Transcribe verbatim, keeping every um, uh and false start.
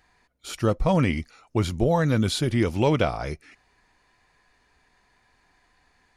Strepponi was born in the city of Lodi